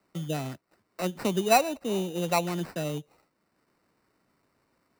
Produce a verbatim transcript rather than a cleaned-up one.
that. And so the other thing is I want to say,